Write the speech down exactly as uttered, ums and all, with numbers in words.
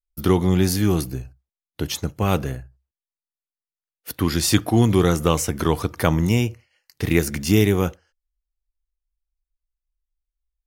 Вздрогнули звезды, точно падая. В ту же секунду раздался грохот камней, треск дерева,